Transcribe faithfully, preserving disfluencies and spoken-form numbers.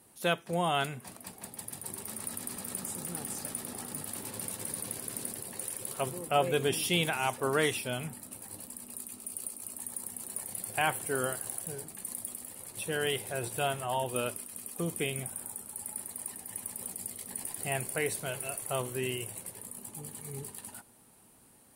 Step one. This is not step one. Of, of the machine operation. After Terry has done all the hooping and placement of the